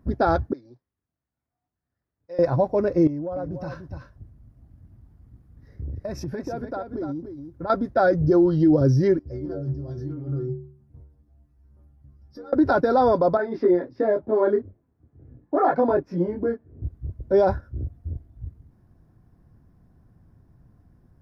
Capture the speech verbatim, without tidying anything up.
Peter pè é àkọ́kọ́ náà èyí wá Rábítà ẹ sì fẹ́ kí Rábítà pè yín Rábítà jẹ oyè waziri ẹ̀yin náà jẹ waziri lọ́dọ̀ yín ṣé Rábítà tẹ láwọn bàbá yín ṣe yẹn ṣe é pọ́n wọlé kódà kán máa tì yín gbé ẹ̀yà.